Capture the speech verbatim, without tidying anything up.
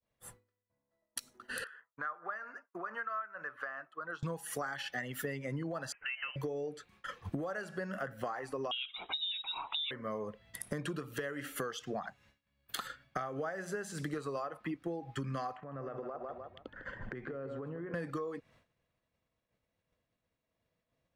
Now, when when you're not in an event, when there's no flash anything, and you want to stay gold, what has been advised a lot mode into the very first one. Uh, why is this? Is because a lot of people do not want to level up, because when you're going to go